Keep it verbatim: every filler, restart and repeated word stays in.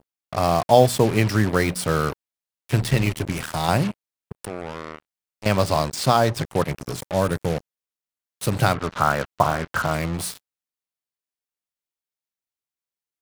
Uh, also, injury rates are continue to be high for Amazon sites, according to this article, sometimes as high as five times.